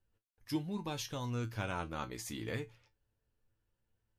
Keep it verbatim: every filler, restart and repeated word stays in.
Cumhurbaşkanlığı kararnamesiyle